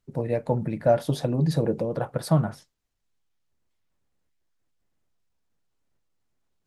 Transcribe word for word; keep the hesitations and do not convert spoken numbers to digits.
podría complicar su salud y sobre todo otras personas.